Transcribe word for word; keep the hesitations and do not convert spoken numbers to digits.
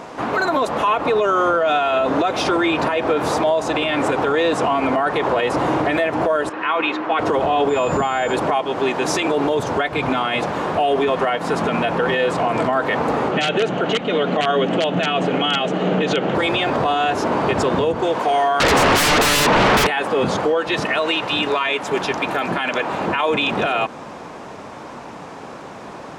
One of the most popular uh, luxury type of small sedans that there is on the marketplace. And then of course Audi's Quattro all-wheel drive is probably the single most recognized all-wheel drive system that there is on the market. Now this particular car with twelve thousand miles is a Premium Plus. It's a local car. It has those gorgeous L E D lights which have become kind of an Audi uh,